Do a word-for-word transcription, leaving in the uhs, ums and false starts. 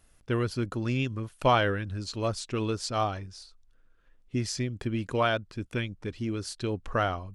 There was a gleam of fire in his lustreless eyes. He seemed to be glad to think that he was still proud.